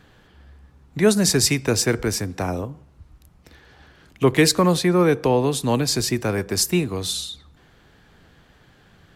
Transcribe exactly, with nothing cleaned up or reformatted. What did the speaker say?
¿Dios necesita ser presentado? Lo que es conocido de todos no necesita de testigos.